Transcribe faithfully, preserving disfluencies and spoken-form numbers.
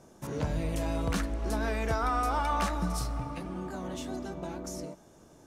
Light out, light out.